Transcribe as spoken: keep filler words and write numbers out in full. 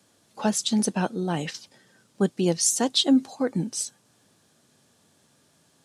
questions about life would be of such importance.